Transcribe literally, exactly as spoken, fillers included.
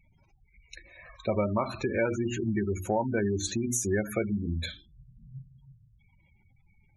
Dabei machte er sich um die Reform der Justiz sehr verdient.